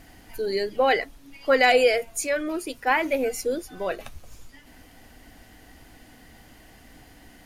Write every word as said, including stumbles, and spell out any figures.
Estudios Bola, con la dirección musical de Jesús Bola.